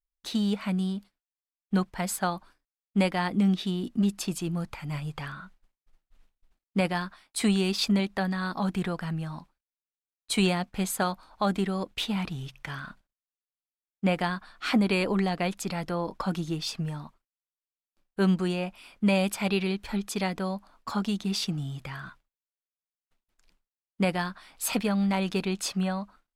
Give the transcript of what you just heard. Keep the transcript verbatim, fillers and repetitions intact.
기이하니 높아서 내가 능히 미치지 못하나이다. 내가 주의 신을 떠나 어디로 가며 주의 앞에서 어디로 피하리이까. 내가 하늘에 올라갈지라도 거기 계시며 음부에 내 자리를 펼지라도 거기 계시니이다. 내가 새벽 날개를 치며